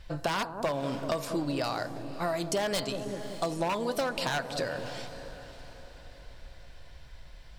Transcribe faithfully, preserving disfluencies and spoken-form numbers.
the backbone of who we are, our identity, along with our character.